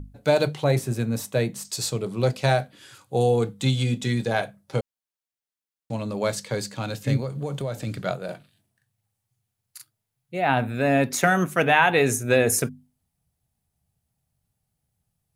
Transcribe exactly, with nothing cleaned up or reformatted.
better places in the States to sort of look at, or do you do that per one on the West Coast kind of thing? What, what do I think about that? Yeah, the term for that is the